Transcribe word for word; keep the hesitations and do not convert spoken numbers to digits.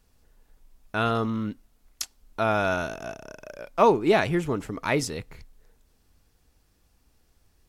Um. Uh. Oh yeah, here's one from Isaac.